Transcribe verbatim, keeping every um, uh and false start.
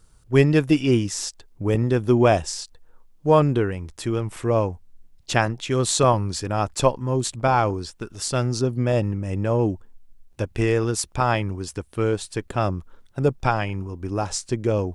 Wind of the east, wind of the west, wandering to and fro, chant your songs in our topmost boughs, that the sons of men may know. The peerless pine was the first to come, and the pine will be last to go.